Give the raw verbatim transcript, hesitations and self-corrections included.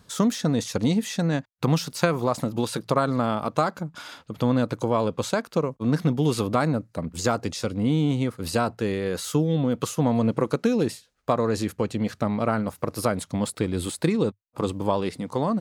Сумщини, з Чернігівщини, тому що це, власне, була секторальна атака, тобто вони атакували по сектору, у них не було завдання там взяти Чернігів, взяти Суми, по Сумам вони прокатились, пару разів потім їх там реально в партизанському стилі зустріли, розбивали їхні колони.